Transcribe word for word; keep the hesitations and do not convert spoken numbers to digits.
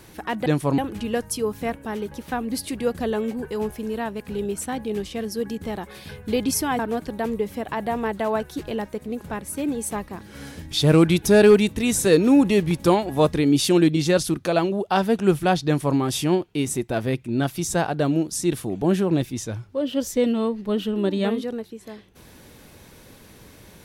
du loti offert par l'équipe femme du studio Kalangu et on finira avec les messages de nos chers auditeurs. L'édition à Notre-Dame de Fer Adama Dawaki et la technique par Seni Isaka. Chers auditeurs et auditrices, nous débutons votre émission Le Niger sur Kalangu avec le flash d'information et c'est avec Nafissa Adamou Sirfo. Bonjour Nafissa. Bonjour Seno, bonjour Mariam. Bonjour Nafissa.